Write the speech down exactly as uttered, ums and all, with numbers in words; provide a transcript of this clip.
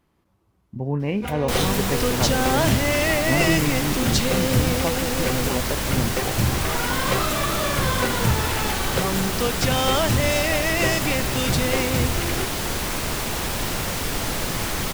Brunei, alors je ne sais pas si c'est l'Indonésie, une partie de la patrimoine. हम तो चाहेंगे तुझे